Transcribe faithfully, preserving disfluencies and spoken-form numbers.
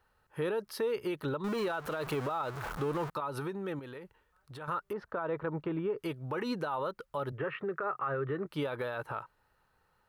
हेरत से एक लंबी यात्रा के बाद दोनों काज़विन में मिले, जहां इस कार्यक्रम के लिए एक बड़ी दावत और जश्न का आयोजन किया गया था।